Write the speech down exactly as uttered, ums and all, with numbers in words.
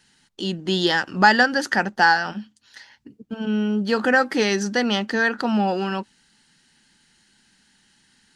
Y día, balón descartado. Mm, yo creo que eso tenía que ver como uno